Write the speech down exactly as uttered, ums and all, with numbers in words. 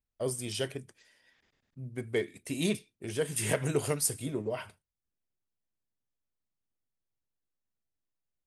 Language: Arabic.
قصدي الجاكيت ب... ب... تقيل، الجاكيت يعمل له خمسة كيلو لوحده.